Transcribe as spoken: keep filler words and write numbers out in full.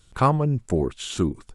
Common forsooth.